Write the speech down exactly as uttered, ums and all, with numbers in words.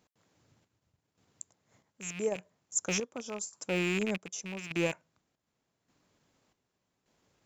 сбер скажи пожалуйста твое имя почему сбер